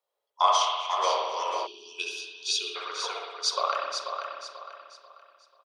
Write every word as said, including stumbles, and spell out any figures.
Astral, this super, super spine, spine, spine, spine.